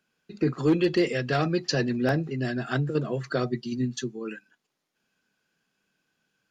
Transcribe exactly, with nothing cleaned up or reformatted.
begründete er damit, seinem Land in einer anderen Aufgabe dienen zu wollen.